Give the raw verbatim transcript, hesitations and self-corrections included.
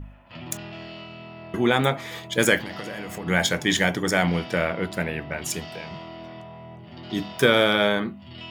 hullámnak, és ezeknek az előfordulását vizsgáltuk az elmúlt ötven évben szintén. Itt